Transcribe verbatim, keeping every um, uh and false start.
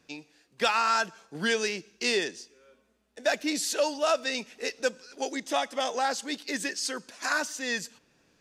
God really is. In fact, he's so loving. It, the, what we talked about last week is it surpasses